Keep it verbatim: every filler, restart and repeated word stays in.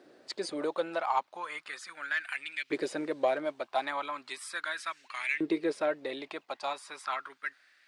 इस वीडियो के अंदर आपको एक ऐसी ऑनलाइन अर्निंग एप्लीकेशन के बारे में बताने वाला हूं जिससे गाइस आप गारंटी के साथ डेली के पचास से साठ रुपए